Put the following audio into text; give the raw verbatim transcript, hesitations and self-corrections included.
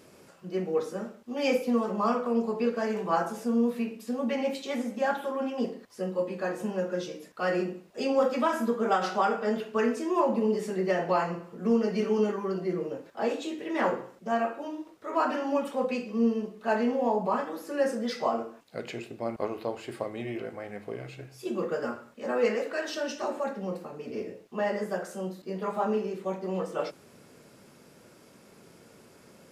din bursă. Nu este normal ca un copil care învață să nu, fi, să nu beneficieze de absolut nimic. Sunt copii care sunt năcăjiți, care îi motivați să ducă la școală pentru că părinții nu au de unde să le dea bani lună de lună, lună de lună. Aici îi primeau. Dar acum, probabil mulți copii care nu au bani o să le lăsă de școală. Acești bani ajutau și familiile mai nevoiașe? Sigur că da. Erau elevi care și ajutau foarte mult familiile, mai ales dacă sunt dintr-o familie foarte mulți la școală.